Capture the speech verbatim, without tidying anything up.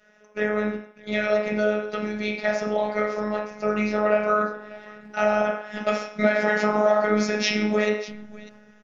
They were, you know, like in the, the movie Casablanca from like the thirties or whatever. Uh, my friend from Morocco said she went